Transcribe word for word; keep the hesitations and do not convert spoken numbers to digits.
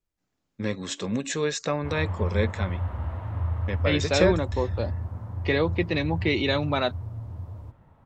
Me gustó mucho esta onda de correr, Cami. Me Ahí parece sabe chévere. una cosa. Creo que tenemos que ir a un maratón